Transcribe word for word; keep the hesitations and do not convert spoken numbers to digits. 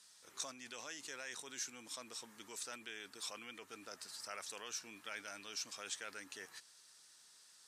کاندیداهایی که رأی خودشون رو میخوان بگفتن به خانم نوبل، طرفداراشون، رأی دهندگانشون خواهش کردن که